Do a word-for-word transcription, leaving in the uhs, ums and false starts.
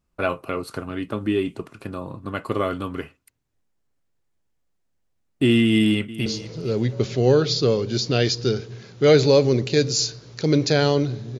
para, para buscarme ahorita un videito porque no, no me acordaba el nombre. Y, y The week before, so just nice to. We always love when the kids come in town